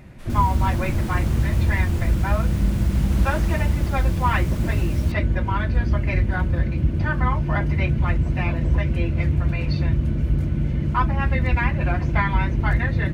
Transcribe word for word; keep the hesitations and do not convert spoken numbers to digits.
All lightweight devices in transmit mode. Those connected to other flights, please check the monitors located throughout the terminal for up-to-date flight status and gate information. On behalf of United, our Skylines partners,